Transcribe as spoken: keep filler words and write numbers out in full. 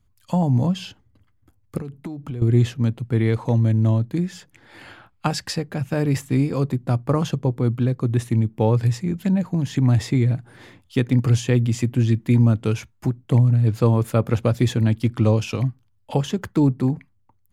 Όμως, προτού πλεουρίσουμε το περιεχόμενό της, ας ξεκαθαριστεί ότι τα πρόσωπα που εμπλέκονται στην υπόθεση δεν έχουν σημασία για την προσέγγιση του ζητήματος που τώρα εδώ θα προσπαθήσω να κυκλώσω. Ως εκ τούτου,